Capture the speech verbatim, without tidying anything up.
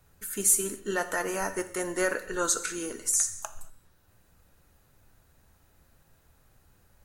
difícil la tarea de tender los rieles.